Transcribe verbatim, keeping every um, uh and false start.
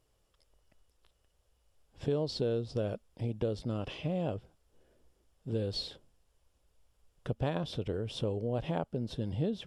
Phil says that he does not have this capacitor, so what happens in his